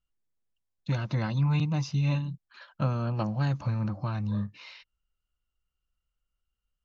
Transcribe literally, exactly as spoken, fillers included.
对啊，对啊，因为那些呃老外朋友的话，你